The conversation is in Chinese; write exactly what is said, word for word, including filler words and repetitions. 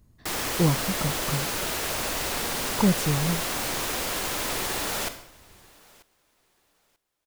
我和狗狗过节了。